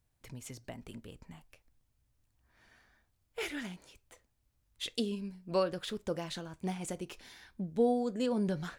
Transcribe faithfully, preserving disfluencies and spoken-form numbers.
missziz Bentinck Bétnek. Erről ennyit. S ím boldog suttogás alatt nehezedik Baudelaire on the Marne.